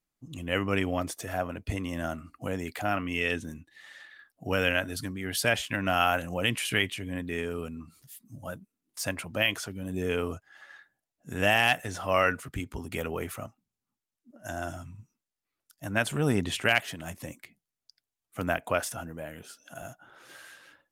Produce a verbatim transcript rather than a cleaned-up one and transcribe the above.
and everybody wants to have an opinion on where the economy is and whether or not there's going to be a recession or not, and what interest rates are going to do and what central banks are going to do. That is hard for people to get away from. Um, and that's really a distraction, I think, from that quest to one hundred baggers. Uh,